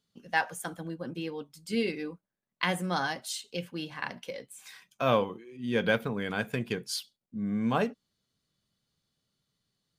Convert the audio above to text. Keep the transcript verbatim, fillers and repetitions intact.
that was something we wouldn't be able to do as much if we had kids. Oh, yeah, definitely. And I think it's might